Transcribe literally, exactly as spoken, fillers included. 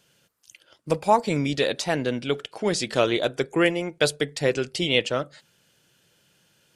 The parking meter attendant looked quizzically at the grinning, bespectacled teenager.